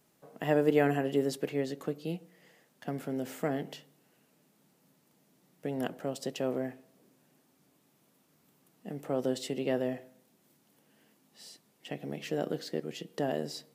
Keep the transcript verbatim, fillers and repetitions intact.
I have a video on how to do this, but here's a quickie. Come from the front, bring that purl stitch over, and purl those two together. Check and make sure that looks good, which it does.